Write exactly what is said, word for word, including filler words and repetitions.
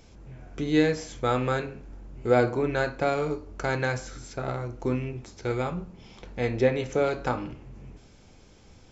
P S Raman Ragunathar and Jennifer Tham